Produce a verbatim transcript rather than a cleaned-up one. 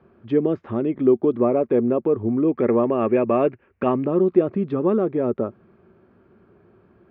જેમાં સ્થાનિક લોકો દ્વારા તેમના પર હુમલો કરવામાં આવ્યા બાદ કામદારો ત્યાંથી જવા લાગ્યા હતા.